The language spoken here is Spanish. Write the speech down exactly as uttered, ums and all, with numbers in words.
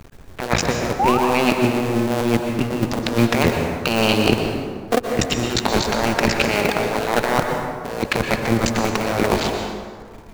estímulos constantes que a la larga hay que afecten bastante a los